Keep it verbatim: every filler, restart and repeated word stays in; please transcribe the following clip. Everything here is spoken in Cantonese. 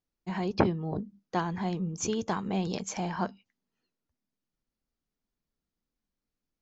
喺屯門，但係唔知搭咩野車去